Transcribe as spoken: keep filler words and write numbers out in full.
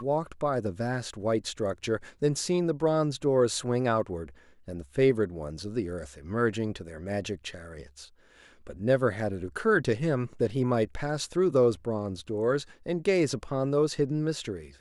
walked by the vast white structure, then seen the bronze doors swing outward, and the favored ones of the earth emerging to their magic chariots. But never had it occurred to him that he might pass through those bronze doors and gaze upon those hidden mysteries.